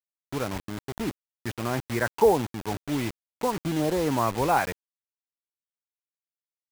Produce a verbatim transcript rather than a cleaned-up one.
non finisce qui, ci sono anche i racconti con cui continueremo a volare